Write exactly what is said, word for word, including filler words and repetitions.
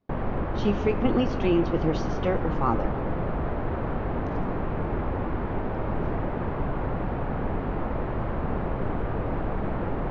She frequently streams with her sister or father.